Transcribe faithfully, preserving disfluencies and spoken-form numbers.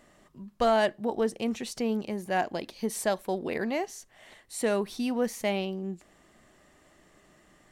But what was interesting is that, like, his self-awareness. So he was saying